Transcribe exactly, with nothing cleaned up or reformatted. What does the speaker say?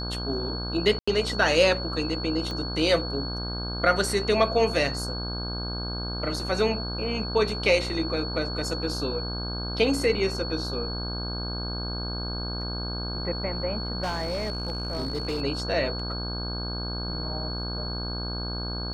Tipo, independente da época, independente do tempo, para você ter uma conversa, para você fazer um, um podcast ali com, a, com essa pessoa. Quem seria essa pessoa? Independente da época. Independente da época.